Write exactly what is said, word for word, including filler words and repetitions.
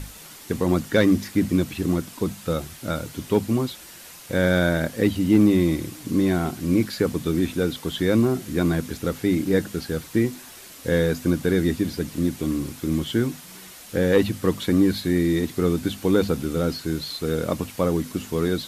και πραγματικά ενισχύει την επιχειρηματικότητα ε, του τόπου μας. Ε, έχει γίνει μια νήξη από το δύο χιλιάδες είκοσι ένα για να επιστραφεί η έκταση αυτή ε, στην εταιρεία διαχείρισης ακινήτων του Δημοσίου. Ε, έχει προξενήσει, έχει περιοδοτήσει πολλές αντιδράσεις ε, από τους παραγωγικούς φορείς